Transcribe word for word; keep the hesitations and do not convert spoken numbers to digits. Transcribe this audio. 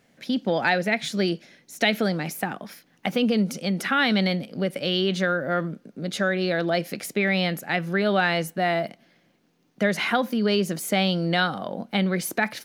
people, I was actually stifling myself. I think in in time and in with age or, or maturity or life experience, I've realized that there's healthy ways of saying no and respectful